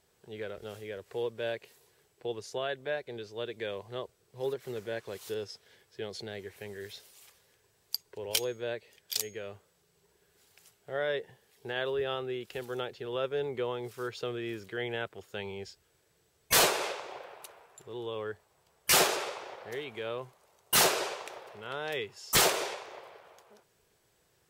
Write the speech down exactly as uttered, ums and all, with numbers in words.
You gotta no, you gotta pull it back, pull the slide back, and just let it go. No, hold it from the back like this, so you don't snag your fingers. Pull it all the way back. There you go. All right, Natalie on the Kimber nineteen eleven, going for some of these green apple thingies. A little lower. There you go. Nice.